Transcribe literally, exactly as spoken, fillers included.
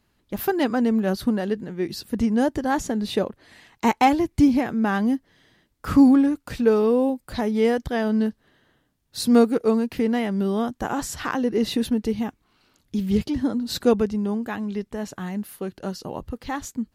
Jeg fornemmer nemlig også, at hun er lidt nervøs, fordi noget af det, der er sådan lidt sjovt, er alle de her mange coole, kloge, karrieredrevne, smukke unge kvinder, jeg møder, der også har lidt issues med det her. I virkeligheden skubber de nogle gange lidt deres egen frygt også over på kæresten.